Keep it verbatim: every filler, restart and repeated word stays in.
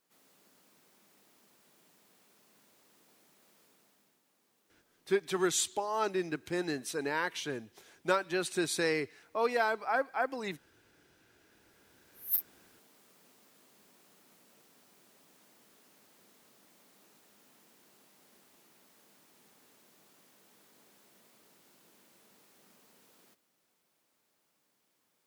To, to respond in dependence and action, not just to say, oh yeah, I, I, I believe.